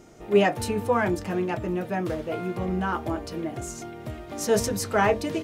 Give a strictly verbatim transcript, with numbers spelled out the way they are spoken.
We have two forums coming up in November that you will not want to miss. So subscribe to the